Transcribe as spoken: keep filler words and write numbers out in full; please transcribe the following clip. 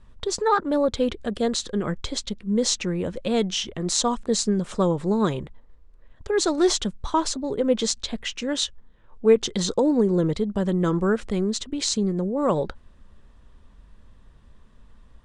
does not militate against an artistic mystery of edge and softness in the flow of line. There is a list of possible Imagist textures, which is only limited by the number of things to be seen in the world.